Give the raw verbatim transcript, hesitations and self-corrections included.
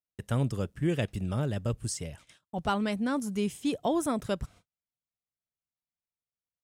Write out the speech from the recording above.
étendre plus rapidement la bas-poussière. On parle maintenant du défi Ose entreprendre.